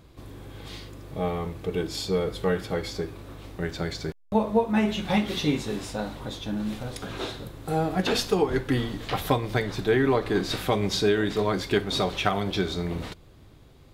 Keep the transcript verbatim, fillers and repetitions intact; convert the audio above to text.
Um, but it's uh, it's very tasty, very tasty. What what made you paint the cheeses, uh, Christian, in the first place? Uh, I just thought it'd be a fun thing to do. Like, it's a fun series. I like to give myself challenges, and